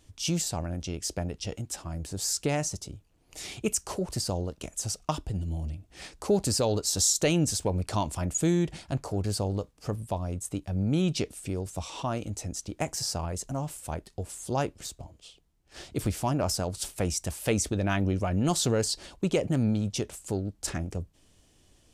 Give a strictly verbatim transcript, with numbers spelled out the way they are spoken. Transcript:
reduce our energy expenditure in times of scarcity. It's cortisol that gets us up in the morning, cortisol that sustains us when we can't find food, and cortisol that provides the immediate fuel for high-intensity exercise and our fight or flight response. If we find ourselves face to face with an angry rhinoceros, we get an immediate full tank of